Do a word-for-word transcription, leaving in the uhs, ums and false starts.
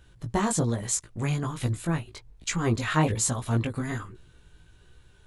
The basilisk ran off in fright, trying to hide herself underground.